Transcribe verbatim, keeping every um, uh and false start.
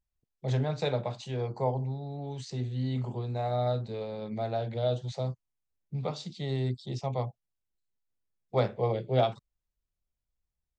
Moi, j'aime bien, tu sais, la partie euh, Cordoue, Séville, Grenade, euh, Malaga, tout ça. Une partie qui est, qui est sympa. Ouais, ouais, ouais, ouais. Après,